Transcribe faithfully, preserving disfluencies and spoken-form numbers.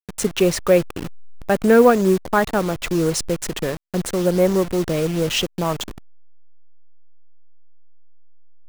suited Jess greatly, but no one knew quite how much we respected her until the memorable day near Ship Mountain.